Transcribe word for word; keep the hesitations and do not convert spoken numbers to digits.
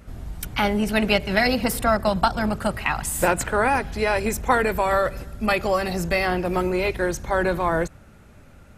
And he's going to be at the very historical Butler McCook House. That's correct. Yeah, he's part of our, Michael and his band, Among the Acres, part of our